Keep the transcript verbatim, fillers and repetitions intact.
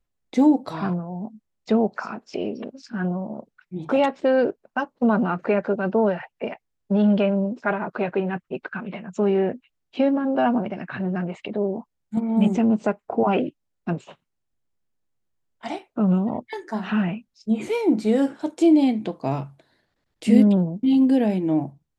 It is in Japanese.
ジョーカーあの、ジョーカーっていう、あの、悪役、バットマンの悪役がどうやって人間から悪役になっていくかみたいな、そういうヒューマンドラマみたいな感じなんですけど、うん、めちゃめちゃ怖い感じ。あれあの、なんか、はい。にせんじゅうはちねんとか、きゅうじゅうねんぐらいの